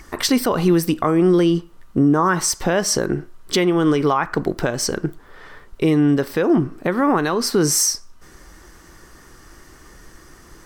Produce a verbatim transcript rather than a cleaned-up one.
I actually thought he was the only nice person, genuinely likable person in the film. Everyone else was